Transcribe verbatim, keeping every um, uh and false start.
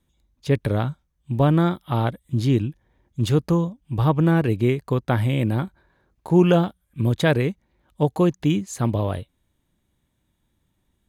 ᱪᱮᱴᱨᱟ, ᱵᱟᱱᱟ ᱟᱨ ᱡᱤᱞ ᱡᱷᱚᱛᱚ ᱵᱷᱟᱵᱽᱱᱟ ᱨᱮᱜᱮ ᱠᱚ ᱛᱟᱦᱮᱸ ᱮᱱᱟ ᱾ ᱠᱩᱞ ᱟᱜ ᱢᱚᱪᱟᱨᱮ ᱚᱠᱚᱭ ᱛᱤ ᱥᱟᱢᱵᱟᱣᱟᱭ ?